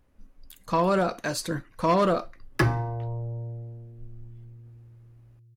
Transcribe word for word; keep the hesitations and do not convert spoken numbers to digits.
Call it up, Esther. Call it up.